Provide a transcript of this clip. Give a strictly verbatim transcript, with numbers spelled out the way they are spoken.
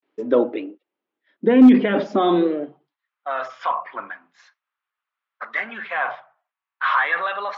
It's doping. Then you have some uh, supplements. But then you have higher level of